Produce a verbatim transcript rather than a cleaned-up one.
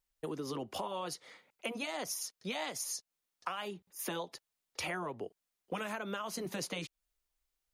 with his little paws. And yes, yes, I felt terrible. When I had a mouse infestation